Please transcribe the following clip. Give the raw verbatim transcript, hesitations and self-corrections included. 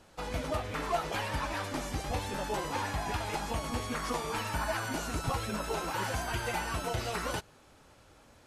Control. I got pieces busting my bowl. Just like that, I won't know.